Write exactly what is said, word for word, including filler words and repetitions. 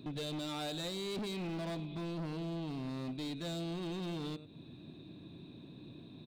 دم عليهم ربهم بذنب